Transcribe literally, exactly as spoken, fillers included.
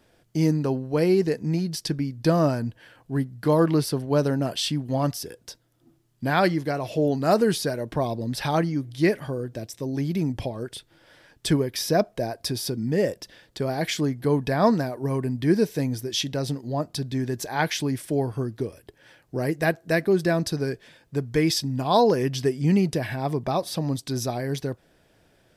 in the way that needs to be done, regardless of whether or not she wants it. Now you've got a whole nother set of problems. How do you get her, that's the leading part, to accept that, to submit, to actually go down that road and do the things that she doesn't want to do that's actually for her good, right? That that goes down to the, the base knowledge that you need to have about someone's desires, their